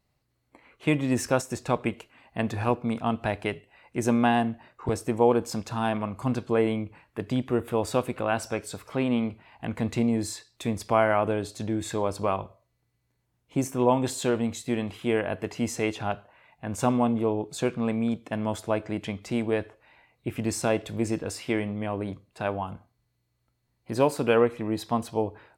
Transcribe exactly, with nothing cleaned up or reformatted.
Here to discuss this topic and to help me unpack it is a man who has devoted some time on contemplating the deeper philosophical aspects of cleaning and continues to inspire others to do so as well. He's the longest serving student here at the Tea Sage Hut and someone you'll certainly meet and most likely drink tea with if you decide to visit us here in Miaoli, Taiwan. He's also directly responsible